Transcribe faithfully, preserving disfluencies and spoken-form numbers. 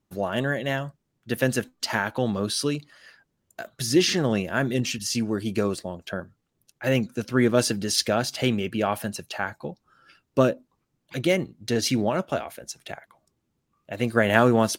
line right now, defensive tackle mostly. Uh, positionally, I'm interested to see where he goes long term. I think the three of us have discussed, hey, maybe offensive tackle. But again, does he want to play offensive tackle? I think right now he wants to